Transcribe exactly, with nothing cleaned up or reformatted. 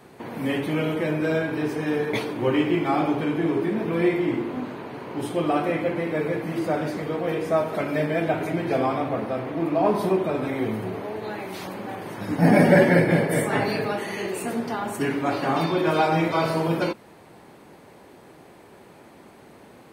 Natural के अंदर जैसे घोड़ी की नाल उतरती होती है ना लोहे की, उसको लाके इकट्ठे करके तीस चालीस किलो को एक साथ करने में लकड़ी में जलाना पड़ता है, बिल्कुल लाल सुर्ख कर देंगे उनको। फिर शाम को जलाने के बाद सुबह तक